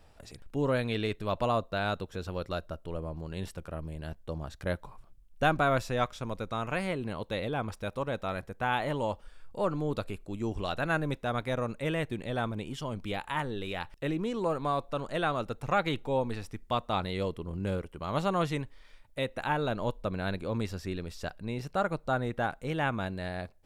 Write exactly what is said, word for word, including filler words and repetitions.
Puurojengiin liittyvää palautetta ja ajatuksensa voit laittaa tulemaan mun Instagramiin at Tomas Grekov. Tämän päivässä jaksossa me otetaan rehellinen ote elämästä ja todetaan, että tää elo on muutakin kuin juhlaa. Tänään nimittäin mä kerron eletyn elämäni isoimpia älliä, eli milloin mä oon ottanut elämältä tragikoomisesti pataan ja joutunut nöyrtymään. Mä sanoisin, että ällän ottaminen ainakin omissa silmissä, niin se tarkoittaa niitä elämän